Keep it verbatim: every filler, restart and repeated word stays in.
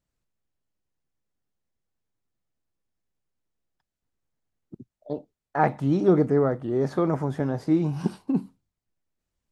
Aquí, lo que te digo, aquí eso no funciona así.